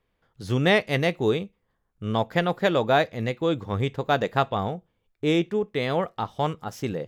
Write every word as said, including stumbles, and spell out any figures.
যোনে এনেকৈ নখে নখে লগাই এনেকৈ ঘঁহি থকা দেখা পাওঁ এইটো তেওঁৰ আসন আছিলে